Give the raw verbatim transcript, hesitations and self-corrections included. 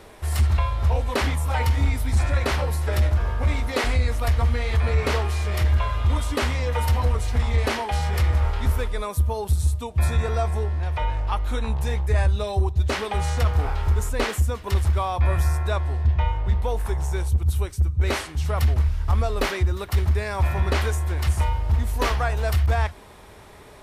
Over beats like these, we straight coasting. Wave your hands like a man-made ocean. What you hear is poetry in motion. You thinking I'm supposed to stoop to your level? Never. I couldn't dig that low with the drill and shovel. This ain't as simple as God versus devil. We both exist betwixt the bass and treble. I'm elevated looking down from a distance. You front, right, left, back.